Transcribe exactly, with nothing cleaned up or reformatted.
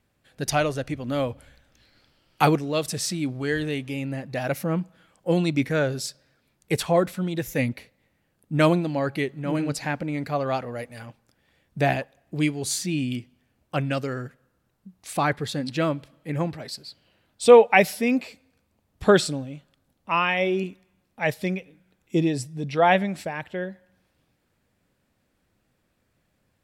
the titles that people know, I would love to see where they gain that data from, only because it's hard for me to think, knowing the market, knowing mm-hmm. what's happening in Colorado right now, that we will see another five percent jump in home prices. So I think, personally, I I think it is the driving factor